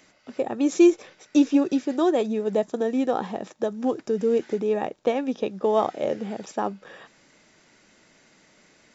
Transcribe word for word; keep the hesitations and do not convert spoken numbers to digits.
okay I mean since if you if you know that you will definitely not have the mood to do it today right then we can go out and have some